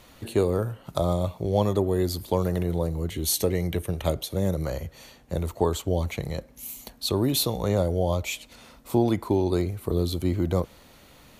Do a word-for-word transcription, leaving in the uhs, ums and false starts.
particular, uh, one of the ways of learning a new language is studying different types of anime, and of course watching it. So recently I watched Fooly Cooly, for those of you who don't